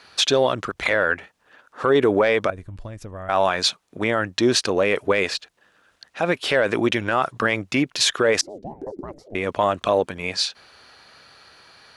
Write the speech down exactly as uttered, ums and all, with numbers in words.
Still unprepared, hurried away by the complaints of our allies, we are induced to lay it waste. Have a care that we do not bring deep disgrace upon Peloponnese.